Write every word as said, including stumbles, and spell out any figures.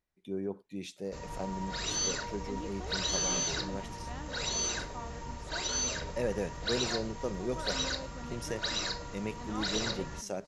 diyor, yok diyor işte efendim işte çocuğun eğitimi falan, üniversitesi. Evet evet böyle zorunluluklar mı? Yoksa kimse emekliliği gelince bir saat